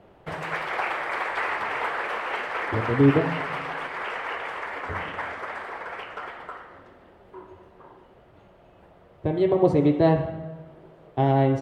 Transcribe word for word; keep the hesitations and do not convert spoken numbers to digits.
Bienvenida. También vamos a invitar a